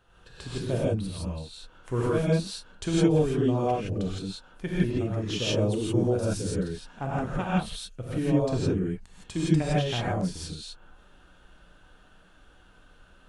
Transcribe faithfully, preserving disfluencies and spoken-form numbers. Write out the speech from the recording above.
to defend themselves. For events, two or three large mortars, fifteen hundred shells were necessary, and perhaps a few artillery, two Tesh howitzers.